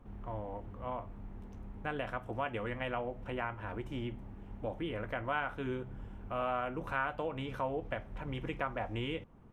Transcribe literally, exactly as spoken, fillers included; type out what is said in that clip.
อ๋อก็นั่นแหละครับผมว่าเดี๋ยวยังไงเราพยายามหาวิธีบอกพี่เอกแล้วกันว่าคือเอ่อลูกค้าโต๊ะนี้เขาแบบถ้ามีพฤติกรรมแบบนี้